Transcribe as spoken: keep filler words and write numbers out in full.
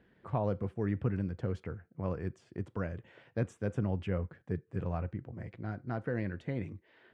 call it before you put it in the toaster. Well, it's it's bread. That's that's an old joke that, that a lot of people make. Not not very entertaining.